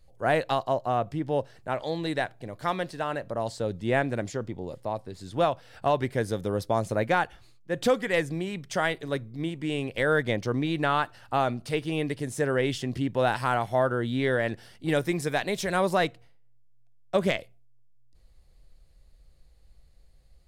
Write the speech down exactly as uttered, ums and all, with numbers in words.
right? Uh, uh, people not only that, you know, commented on it, but also D M'd, and I'm sure people have thought this as well, oh, because of the response that I got, that took it as me trying, like me being arrogant or me not um, taking into consideration people that had a harder year and, you know, things of that nature. And I was like, okay,